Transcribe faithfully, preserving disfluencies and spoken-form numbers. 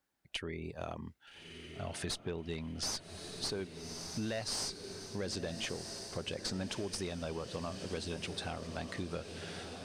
factory, um, office buildings, so less residential projects. And then towards the end I worked on a, a residential tower in Vancouver.